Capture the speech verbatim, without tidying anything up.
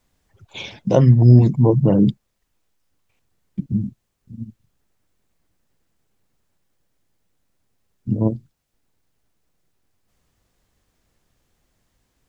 Dá muito vontade. Nossa,